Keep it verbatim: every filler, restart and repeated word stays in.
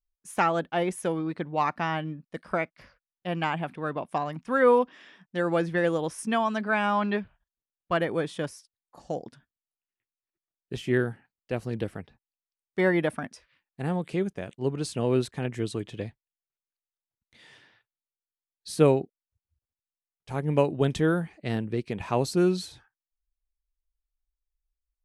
solid ice so we could walk on the creek and not have to worry about falling through. There was very little snow on the ground, but it was just cold. This year, definitely different. Very different. And I'm okay with that. A little bit of snow. Was kind of drizzly today. So, talking about winter and vacant houses,